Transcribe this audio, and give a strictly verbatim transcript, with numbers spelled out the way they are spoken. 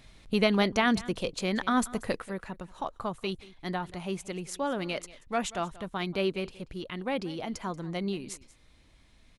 He then went down to the kitchen, asked the cook for a cup of hot coffee, and after hastily swallowing it, rushed off to find David, Hippie and Reddy and tell them the news.